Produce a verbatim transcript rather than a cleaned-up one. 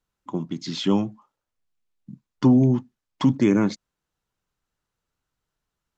compétition, tout, tout terrain